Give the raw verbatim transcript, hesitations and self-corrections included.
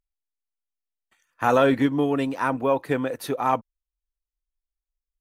Hello, good morning and welcome to our